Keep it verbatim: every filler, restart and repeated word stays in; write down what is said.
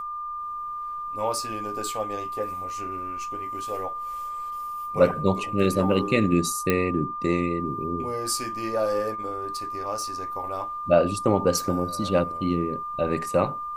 Non, c'est les notations américaines. Moi, je, je connais que ça. Alors, Ouais, voilà, donc tu on connais peut les dire. euh, américaines, le C, le D, le E. Ouais, C, D, A, M, euh, et cetera. Ces accords-là. Bah, justement, parce que moi aussi, j'ai Euh, appris euh, avec ça.